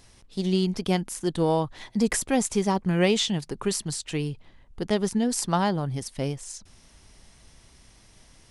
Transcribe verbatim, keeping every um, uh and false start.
He leaned against the door and expressed his admiration of the Christmas tree, but there was no smile on his face.